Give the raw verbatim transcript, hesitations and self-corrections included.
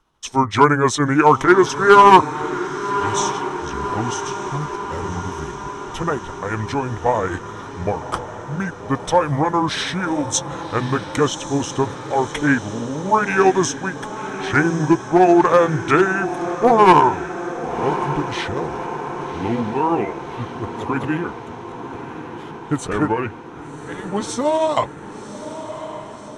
for joining us in the Arcanosphere. This is your host, Adam Levine. Tonight, I am joined by Mark, Meet the Time Runner Shields, and the guest host of Arcade Radio this week, Shane Goodroad and Dave Warner. Welcome to the show. Hello, world. It's great to be here. It's hey, everybody. Hey, what's up?